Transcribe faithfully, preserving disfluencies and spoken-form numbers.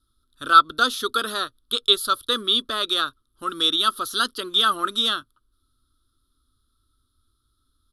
ਰੱਬ ਦਾ ਸ਼ੁਕਰ ਹੈ ਕਿ ਇਸ ਹਫ਼ਤੇ ਮੀਂਹ ਪੈ ਗਿਆ। ਹੁਣ ਮੇਰੀਆਂ ਫ਼ਸਲਾਂ ਚੰਗੀਆਂ ਹੋਣਗੀਆਂ।